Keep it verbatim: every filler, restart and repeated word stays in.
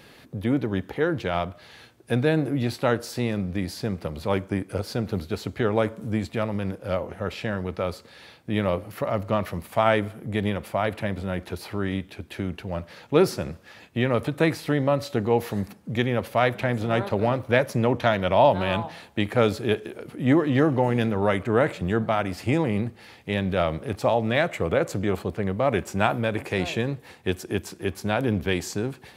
do the repair job, and then you start seeing these symptoms, like the uh, symptoms disappear, like these gentlemen uh, are sharing with us. You know, I've gone from five, getting up five times a night to three, to two, to one. Listen, you know, if it takes three months to go from getting up five times a night to one, that's no time at all, no. man, because it, you're, you're going in the right direction. Your body's healing, and um, it's all natural. That's a beautiful thing about it. It's not medication. Right. It's, it's, it's not invasive.